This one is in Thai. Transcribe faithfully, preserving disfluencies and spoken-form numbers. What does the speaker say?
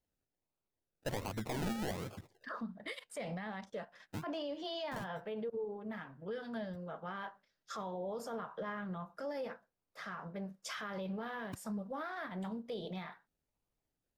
ปกติก็ไม่บ่อยครับเสียงน่ารักเชียวพอดีพี่อ่ะไปดูหนังเรื่องหนึ่งแบบว่าเขาสลับร่างเนาะก็เลยอยากถามเป็นชาเลนจ์ว่าสมมติว่าน้องตีเนี่ย